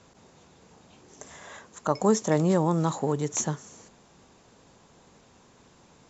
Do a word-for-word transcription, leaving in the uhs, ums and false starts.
в какой стране он находится